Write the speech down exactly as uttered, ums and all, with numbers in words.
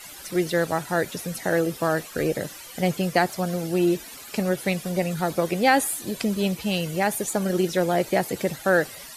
to reserve our heart just entirely for our Creator. And I think that's when we can refrain from getting heartbroken. Yes, you can be in pain. Yes, if somebody leaves your life, yes, it could hurt.